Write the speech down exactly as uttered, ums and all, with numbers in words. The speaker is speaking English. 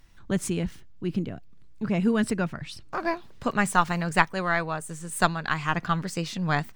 Let's see if we can do it. Okay, who wants to go first? Okay. Put myself, I know exactly where I was. This is someone I had a conversation with.